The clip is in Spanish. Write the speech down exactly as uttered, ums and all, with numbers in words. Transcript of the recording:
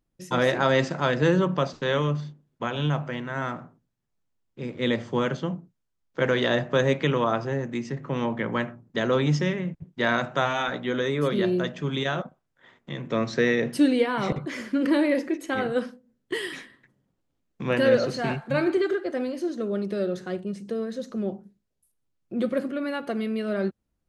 A Sí, ve- a sí. veces, a veces esos paseos valen la pena eh, el esfuerzo, pero ya después de que lo haces, dices como que, bueno, ya lo hice, ya está, yo le digo, ya está Sí. chuleado. Entonces, Chuliao. Nunca había eh, escuchado. bueno, Claro, o eso sí. sea, realmente yo creo que también eso es lo bonito de los hikings y todo eso. Es como, yo por ejemplo me da también miedo la altura.